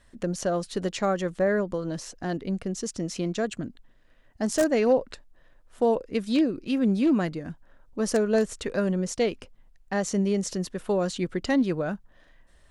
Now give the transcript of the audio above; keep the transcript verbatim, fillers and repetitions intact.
themselves to the charge of variableness and inconsistency in judgment. And so they ought. For if you, even you, my dear, were so loath to own a mistake, as in the instance before us you pretend you were,